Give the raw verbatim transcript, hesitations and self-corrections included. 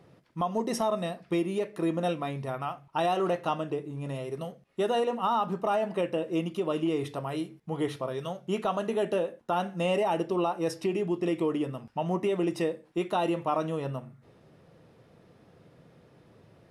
മമ്മൂട്ടി സാറിന് പെരിയ ക്രിമിനൽ മൈൻഡാണ്. അയാളുടെ കമന്റ് ഇങ്ങനെയായിരുന്നു. ഏതായാലും ആ അഭിപ്രായം കേട്ട് എനിക്ക് വലിയ ഇഷ്ടമായി. മുകേഷ് പറയുന്നു. ഈ കമന്റ് കേട്ട് താൻ നേരെ അടുത്തുള്ള എസ് ടി ഡി ബൂത്തിലേക്ക് ഓടിയെന്നും മമ്മൂട്ടിയെ വിളിച്ച് ഇക്കാര്യം പറഞ്ഞു എന്നും